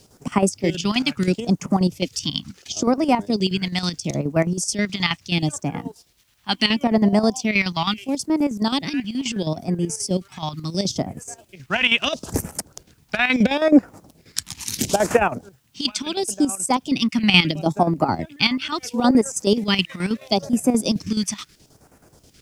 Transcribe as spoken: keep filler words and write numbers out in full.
Heisker joined the group in twenty fifteen, shortly after leaving the military, where he served in Afghanistan. A background in the military or law enforcement is not unusual in these so-called militias. Ready, up, bang, bang, back down. He told us he's second in command of the Home Guard and helps run the statewide group that he says includes